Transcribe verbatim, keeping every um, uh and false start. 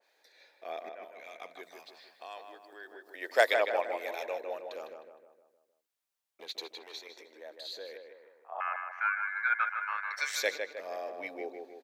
Uh, I'm good now. Uh, we're, we're, we're, you're cracking up on me, and I don't want um, this to miss anything we have to say. Uh, second, uh, we will